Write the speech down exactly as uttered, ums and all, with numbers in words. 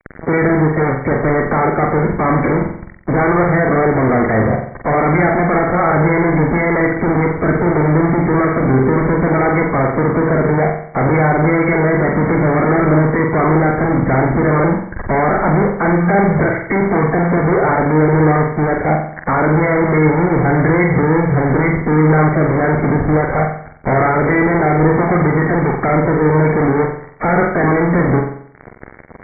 पेड़ जिसे कहते हैं ताड़ का पेड़, पाम ट्री, जानवर है रॉयल बंगाल टाइगर। और अभी आपने पढ़ा था आरबीआई ने यूपीआई लाइट की रेट प्रति लेनदेन की सीमा को दो सौ रुपए से बढ़ा के पाँच सौ रुपए कर दिया। अभी आरबीआई के नए डेप्यूटी गवर्नर बने थे स्वामीनाथन जानकीरमन, और अभी अंतर्दृष्टि पोर्टल को भी आरबीआई ने लॉन्च किया था। आरबीआई ने ही हंड्रेड डेज हंड्रेड पेज नाम का अभियान शुरू किया था, और आरबीआई ने नागरिकों को डिजिटल भुगतान से जोड़ने के लिए हर पेमेंट